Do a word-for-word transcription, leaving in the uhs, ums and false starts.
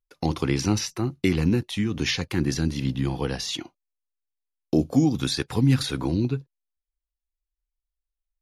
entre les instincts et la nature de chacun des individus en relation. Au cours de ces premières secondes,